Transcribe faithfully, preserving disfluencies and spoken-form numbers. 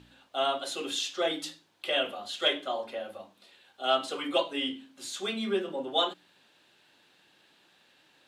um, a sort of straight kherva, straight tal kherva. Um, so we've got the, the swingy rhythm on the one